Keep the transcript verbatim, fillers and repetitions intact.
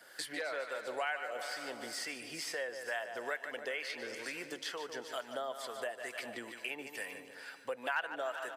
Speaks yeah. to the, the writer of C N B C, he says that the recommendation is leave the children enough so that they can do anything, but not enough that